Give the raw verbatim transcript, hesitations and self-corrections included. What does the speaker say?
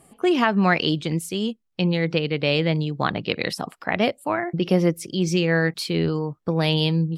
likely have more agency in your day-to-day than you want to give yourself credit for, because it's easier to blame